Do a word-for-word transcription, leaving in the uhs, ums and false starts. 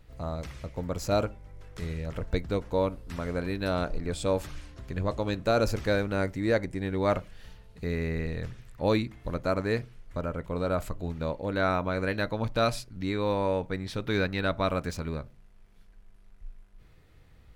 a, a conversar eh, al respecto con Magdalena Eliosov, que nos va a comentar acerca de una actividad que tiene lugar eh, hoy por la tarde para recordar a Facundo. Hola Magdalena, ¿cómo estás? Diego Penisoto y Daniela Parra te saludan.